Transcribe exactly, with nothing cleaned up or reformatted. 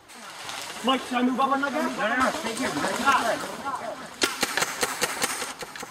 Mike, should I move up on that guy? No, no, no, stay here.